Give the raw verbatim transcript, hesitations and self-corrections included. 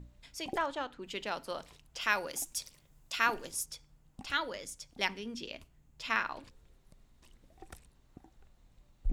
所以道教图就叫做 Taoist Taoist Taoist 两个音节 Tao